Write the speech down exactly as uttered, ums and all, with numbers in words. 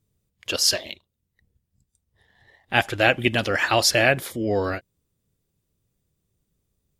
Just saying. After that, we get another house ad for